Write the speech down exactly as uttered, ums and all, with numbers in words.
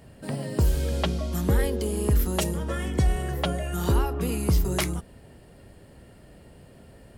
My mind there for you. My heart beats for you.